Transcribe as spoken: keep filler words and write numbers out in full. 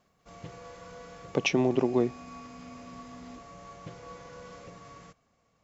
почему другой